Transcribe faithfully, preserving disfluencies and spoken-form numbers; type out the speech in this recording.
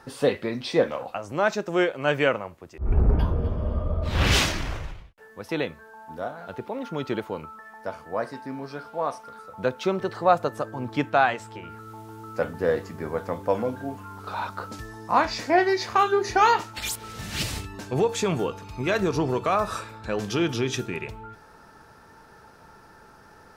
Sapien Channel. А значит, вы на верном пути. Василий, да? А ты помнишь мой телефон? Да хватит им уже хвастаться. Да чем тут хвастаться, он китайский. Тогда я тебе в этом помогу. Как? В общем, вот, я держу в руках эл джи джи четыре.